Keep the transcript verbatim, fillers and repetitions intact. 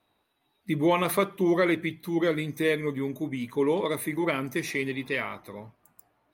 Di buona fattura le pitture all'interno di un cubicolo raffigurante scene di teatro.